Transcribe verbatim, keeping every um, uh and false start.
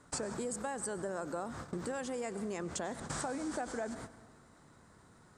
Jest bardzo drogo, drożej jak w Niemczech. Choinka prawie